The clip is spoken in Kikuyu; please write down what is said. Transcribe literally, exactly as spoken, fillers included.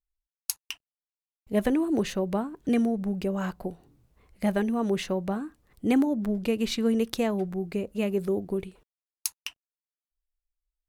Gathoni wa Mũcomba nĩ mũmbunge waku. Gathoni wa Mũcomba nĩ mũmbunge gĩcigo-inĩ kĩa ũmbunge gĩa Gĩthũngũri.